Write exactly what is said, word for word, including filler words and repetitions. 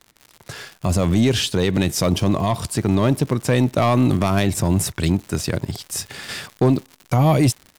Also wir streben jetzt dann schon achtzig und neunzig Prozent an, weil sonst bringt das ja nichts. Und da ist